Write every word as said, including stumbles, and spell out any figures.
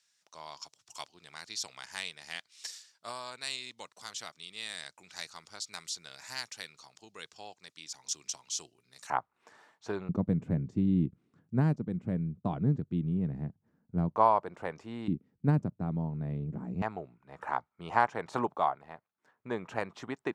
ก็ขอบขอบคุณอย่างมากที่ส่งมาให้นะฮะในบทความฉบับนี้เนี่ยกรุงไทยคอมเพสนำเสนอห้าเทรนด์ของผู้บริโภคในปีสองพันยี่สิบนะครับซึ่งก็เป็นเทรนด์ที่น่าจะเป็นเทรนด์ต่อเนื่องจากปีนี้นะฮะแล้วก็เป็นเทรนด์ที่น่าจับตามองในหลายแง่มุมนะครับมีห้าเทรนด์สรุปก่อนนะฮะหนึ่งเทรนด์ชีวิตติด